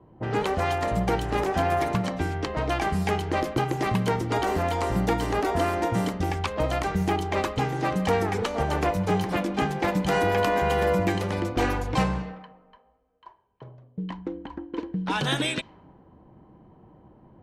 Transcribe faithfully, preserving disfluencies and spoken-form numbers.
Anani